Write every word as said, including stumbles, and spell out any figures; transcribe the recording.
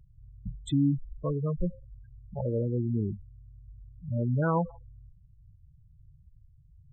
two, for example, or whatever you need. And now